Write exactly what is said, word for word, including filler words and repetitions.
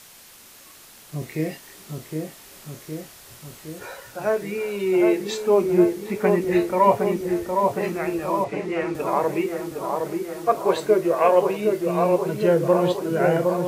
اوكي اوكي اوكي اوكي هذه استوديو تقني كروفن كروفن عند العربي عند العربي اقوى استوديو عربي في مجال برمجه الالعاب.